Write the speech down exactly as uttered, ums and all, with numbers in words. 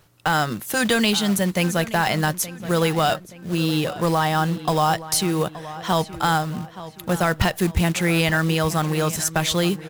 um, food donations and things like that, and that's really what we rely on a lot to help um, with our pet food pantry and our Meals on Wheels especially.